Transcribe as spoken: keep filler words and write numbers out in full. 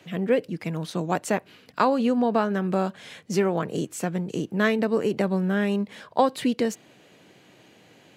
hundred. You can also WhatsApp our U mobile number zero one eight seven eight nine eight eight nine nine or tweet us